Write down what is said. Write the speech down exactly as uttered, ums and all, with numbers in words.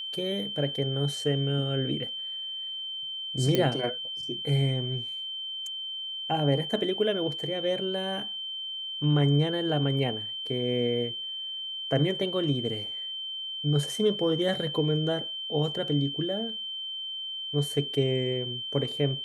que para que no se me olvide. Sí, Mira, claro, sí. em, a ver, esta película me gustaría verla mañana en la mañana, que también tengo libre. No sé si me podrías recomendar otra película. No sé qué, por ejemplo.